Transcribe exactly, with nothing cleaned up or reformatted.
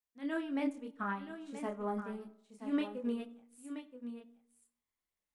I know you meant to be kind, she said, relenting. You may give me a kiss. You may give me a kiss.